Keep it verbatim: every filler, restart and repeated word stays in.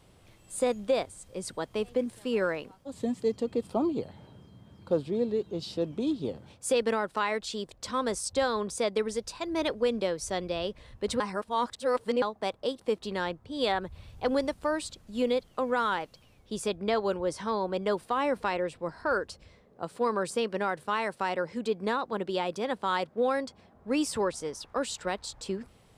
said this is what they've been fearing. Since they took it from here, because really it should be here. Saint Bernard Fire Chief Thomas Stone said there was a ten minute window Sunday between her Foster at eight fifty-nine p m and when the first unit arrived. He said no one was home and no firefighters were hurt. A former Saint Bernard firefighter who did not want to be identified warned resources are stretched too